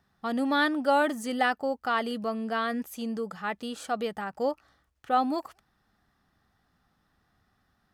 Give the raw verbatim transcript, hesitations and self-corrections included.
हनुमानगढ जिल्लाको कालीबङ्गान सिन्धु घाटी सभ्यताको प्रमुख